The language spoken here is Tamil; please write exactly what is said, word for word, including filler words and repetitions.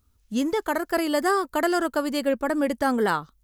இந்த கடற்கரைல தான் கடலோர கவிதைகள் படம் எடுத்தாங்களா?